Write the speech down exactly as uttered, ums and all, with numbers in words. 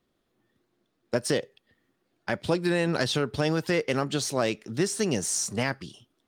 That's it. I plugged it in. I started playing with it, and I'm just like, this thing is snappy.